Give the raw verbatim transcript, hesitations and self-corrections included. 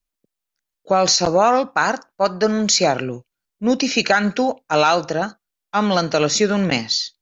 Qualsevol part pot denunciar-lo, notificant-ho a l'altra amb l'antelació d'un mes.